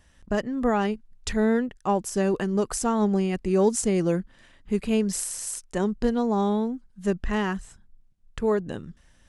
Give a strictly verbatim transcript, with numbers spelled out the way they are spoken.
Button-Bright turned also and looked solemnly at the old sailor, who came stumping along the path toward them.